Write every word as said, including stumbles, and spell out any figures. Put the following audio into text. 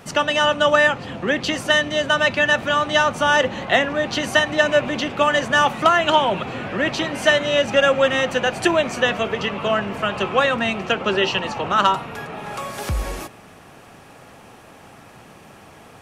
It's coming out of nowhere. Richie Sandy is now making an effort on the outside, and Richie Sandy on the Vigid Corn is now flying home. Richie Sandy is gonna win it. That's two wins today for Vigid Corn in front of Wyoming. Third position is for Maha.